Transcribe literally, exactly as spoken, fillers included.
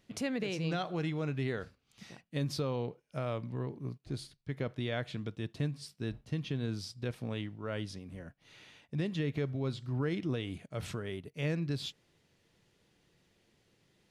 intimidating. It's not what he wanted to hear. Yeah. And so um, we'll just pick up the action, but the tense, the tension is definitely rising here. And then Jacob was greatly afraid and distressed.